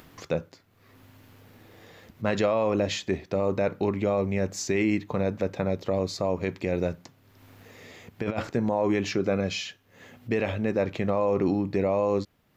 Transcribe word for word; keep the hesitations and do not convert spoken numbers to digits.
افتد. مجالش ده تا در عریانیت سیر کند و تنت را صاحب گردد. به وقت مایل شدنش برهنه در کنار او دراز